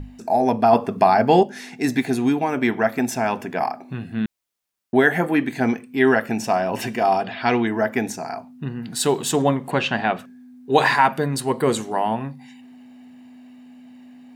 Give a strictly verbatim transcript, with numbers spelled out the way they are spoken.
all about the Bible is because we want to be reconciled to God. Mm-hmm. Where have we become irreconciled to God? How do we reconcile? Mm-hmm. So, so one question I have, what happens, what goes wrong